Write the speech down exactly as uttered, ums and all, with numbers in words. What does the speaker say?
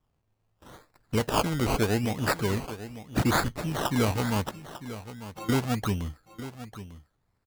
L'action de ce roman historique se situe sous la Romantique, Laurentine.